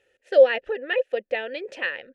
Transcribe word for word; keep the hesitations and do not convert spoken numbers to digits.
so I put my foot down in time.